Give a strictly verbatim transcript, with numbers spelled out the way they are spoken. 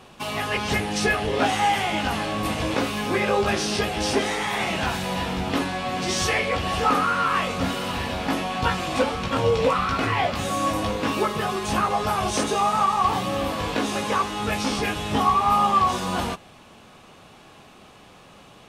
In the kitchen rain, with a wishing chain, you say you fly, but don't know why. With no time along a storm, we got fishing bone.